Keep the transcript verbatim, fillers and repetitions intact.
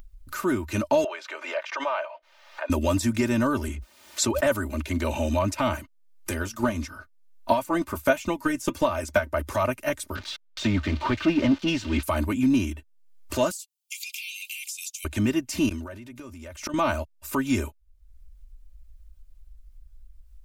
Crew can always go the extra mile, and the ones who get in early so everyone can go home on time. There's Grainger, offering professional-grade supplies backed by product experts so you can quickly and easily find what you need. Plus, you can get access to a committed team ready to go the extra mile for you.